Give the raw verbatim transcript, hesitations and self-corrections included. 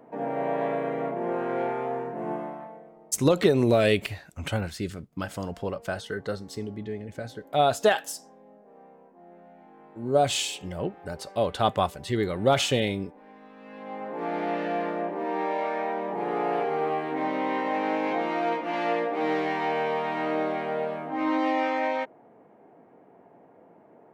It's looking like, I'm trying to see if my phone will pull it up faster. It doesn't seem to be doing any faster. Uh, stats. Rush, no, that's, oh, top offense. Here we go. Rushing.